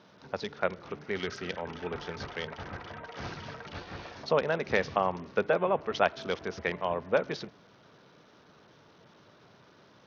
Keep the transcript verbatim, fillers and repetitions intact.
as you can clearly see on Bulletin's screen. So in any case, um, the developers actually of this game are very